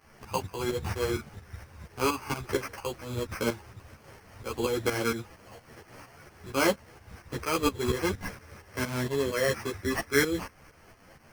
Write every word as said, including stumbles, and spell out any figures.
Hopefully it's a, oh, I'm just hoping it's a double A battery. But it probably isn't. And I need to wear it with these screws.